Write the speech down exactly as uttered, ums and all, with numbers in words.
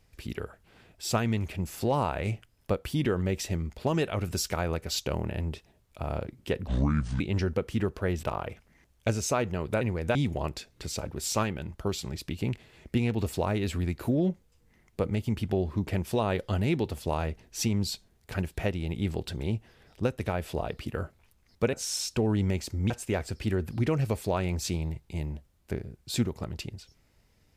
Peter. Simon can fly, but Peter makes him plummet out of the sky like a stone and uh, get gravely injured, but Peter prays die. As a side note, that anyway, that we want to side with Simon, personally speaking. Being able to fly is really cool, but making people who can fly unable to fly seems kind of petty and evil to me. Let the guy fly, Peter. But that story makes me, that's the acts of Peter. We don't have a flying scene in the Pseudo-Clementines.